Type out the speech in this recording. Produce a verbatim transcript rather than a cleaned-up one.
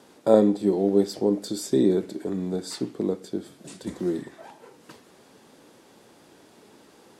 and you always want to see it in the superlative degree.